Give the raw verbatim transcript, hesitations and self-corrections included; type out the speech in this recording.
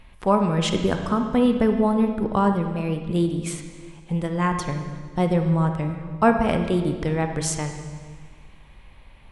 Former should be accompanied by one or two other married ladies, and the latter by their mother or by a lady to represent